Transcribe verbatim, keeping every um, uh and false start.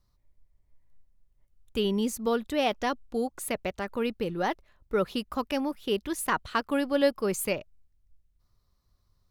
Tennis বলটোৱে এটা পোক চেপেটা কৰি পেলোৱাত প্ৰশিক্ষকে মোক সেইটো চাফা কৰিবলৈ কৈছে।